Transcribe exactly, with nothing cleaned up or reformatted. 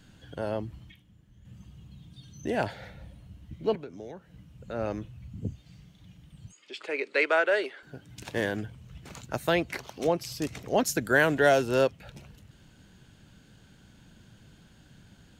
Um, yeah, a little bit more. Um, just take it day by day. And I think once it, once the ground dries up,